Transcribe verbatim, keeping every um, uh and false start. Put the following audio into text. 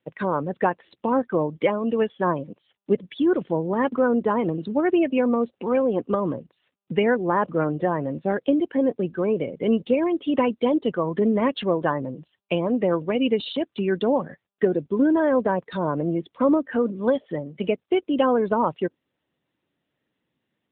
com has got sparkle down to a science, with beautiful lab-grown diamonds worthy of your most brilliant moments. Their lab-grown diamonds are independently graded and guaranteed identical to natural diamonds, and they're ready to ship to your door. Go to Blue Nile dot com and use promo code LISTEN to get fifty dollars off your